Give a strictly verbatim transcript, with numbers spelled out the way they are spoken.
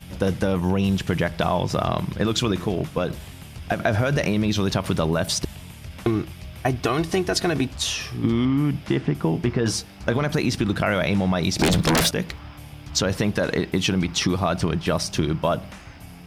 the the range projectiles. Um, it looks really cool, but I've I've heard the aiming is really tough with the left stick. Um, I don't think that's gonna be too difficult because like when I play E-Speed Lucario, I aim on my E-Speed with the left stick, so I think that it, it shouldn't be too hard to adjust to. But